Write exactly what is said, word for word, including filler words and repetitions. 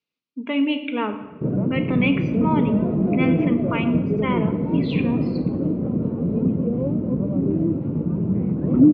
They make love, but the next morning, Nelson finds Sarah distressed.